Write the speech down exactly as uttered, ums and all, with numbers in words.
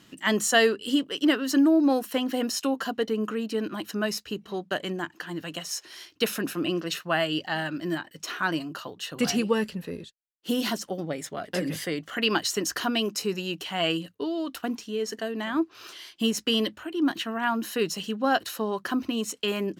And so he, you know, it was a normal thing for him, store cupboard ingredient, like for most people, but in that kind of, I guess, different from English way, um, in that Italian culture way. Did he work in food? He has always worked okay. in food, pretty much since coming to the U K, oh, twenty years ago now. He's been pretty much around food. So he worked for companies in